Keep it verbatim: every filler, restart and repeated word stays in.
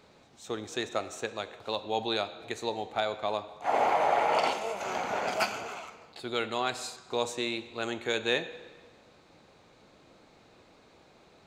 So you can see it's starting to set like a lot wobblier. It gets a lot more pale colour. So we've got a nice glossy lemon curd there.